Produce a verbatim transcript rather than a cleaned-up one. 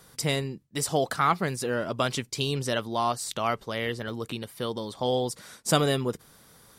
ten, this whole conference are a bunch of teams that have lost star players and are looking to fill those holes. Some of them with